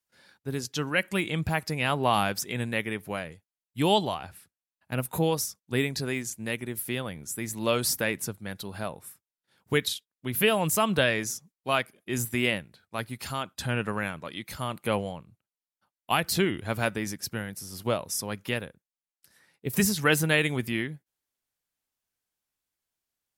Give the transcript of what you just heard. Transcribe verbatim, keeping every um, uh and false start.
that is directly impacting our lives in a negative way, your life, and of course, leading to these negative feelings, these low states of mental health, which we feel on some days like is the end, like you can't turn it around, like you can't go on. I too have had these experiences as well, so I get it. If this is resonating with you,